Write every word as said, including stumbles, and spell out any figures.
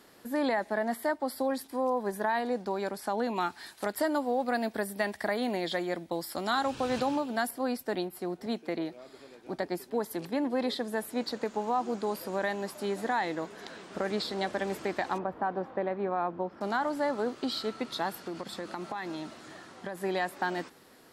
Бразилія перенесе посольство в Ізраїлі до Єрусалима. Про це новообраний президент країни Жаїр Болсонару повідомив на своїй сторінці у Твіттері. У такий спосіб він вирішив засвідчити повагу до суверенності Ізраїлю. Про рішення перемістити амбасаду з Тель-Авіва Болсонару заявив іще під час виборчої кампанії. Бразилія стане